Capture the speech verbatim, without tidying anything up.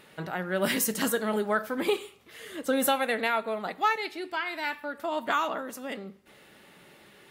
And I realized it doesn't really work for me. So he's over there now going like, why did you buy that for twelve dollars when